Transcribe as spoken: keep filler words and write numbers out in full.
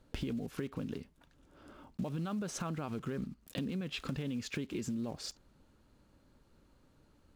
appear more frequently. While the numbers sound rather grim, an image containing streak isn't lost.